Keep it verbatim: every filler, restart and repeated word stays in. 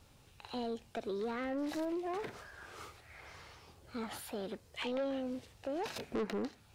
el triángulo, la serpiente, uh-huh.